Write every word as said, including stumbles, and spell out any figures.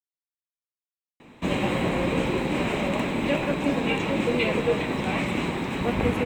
Yo creo que sí, porque